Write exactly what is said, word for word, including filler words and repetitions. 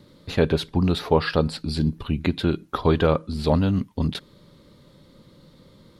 Sprecher des Bundesvorstands sind Brigitte Keuder-Sonnen und